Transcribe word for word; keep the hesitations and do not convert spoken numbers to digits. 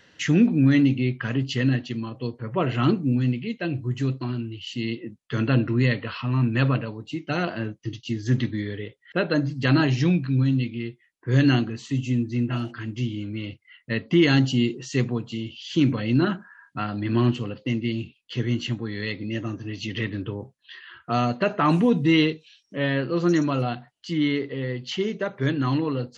중국wen이게 가르치나지 마도 배바 랑wen이게 단 구조탄니시 된단두야가 하란 매바다고지 다 들지 ዝ드비요레 다단지 자나 중국wen이게 변한가 수준진당 간디이메 티안지 세보지 힘바이나 아 미망솔 텐디 케빈 쳔보요에 내단들지 레든도 아 따담보데 에 로선님말라 지 체다 변나로라